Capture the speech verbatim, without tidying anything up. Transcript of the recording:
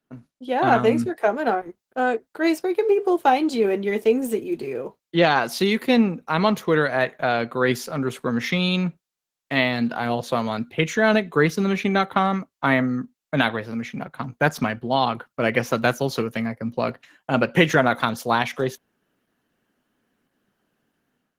Yeah, thanks Um, for coming on. Uh, Grace, where can people find you and your things that you do? Yeah, so you can. I'm on Twitter at uh, Grace underscore Machine, and I also am on Patreon at grace in the machine dot com. I am uh, not grace in the machine dot com. That's my blog, but I guess that, that's also a thing I can plug. Uh, but patreon dot com slash Grace.